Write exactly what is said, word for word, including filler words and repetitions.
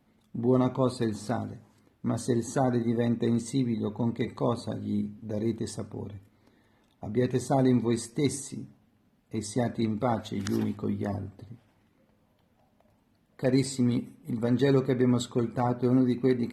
Buona cosa è il sale, ma se il sale diventa insipido, con che cosa gli darete sapore? Abbiate sale in voi stessi e siate in pace gli uni con gli altri. Carissimi, il Vangelo che abbiamo ascoltato è uno di quelli